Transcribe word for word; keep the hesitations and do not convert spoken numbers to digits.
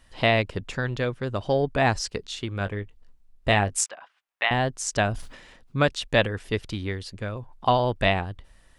Hag had turned over the whole basket, she muttered. Bad stuff, bad stuff. Much better fifty years ago. All bad.